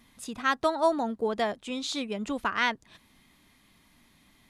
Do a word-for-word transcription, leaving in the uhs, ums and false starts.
其他东欧盟国的军事援助法案。